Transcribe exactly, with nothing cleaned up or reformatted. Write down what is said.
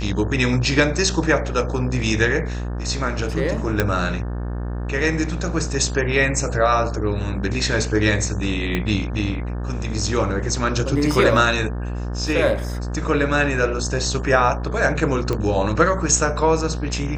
cibo, quindi è un gigantesco piatto da condividere e si mangia tutti Sì? con le mani, che rende tutta questa esperienza, tra l'altro, una bellissima esperienza di, di- di condivisione, perché si mangia tutti con le Condivisione. mani, sì, Certo. tutti con le mani dallo stesso piatto, poi è anche molto buono, però questa cosa specifica